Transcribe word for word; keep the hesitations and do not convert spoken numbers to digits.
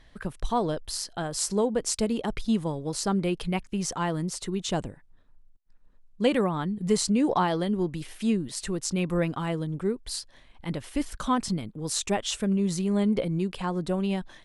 of polyps, a slow but steady upheaval will someday connect these islands to each other. Later on, this new island will be fused to its neighboring island groups, and a fifth continent will stretch from New Zealand and New Caledonia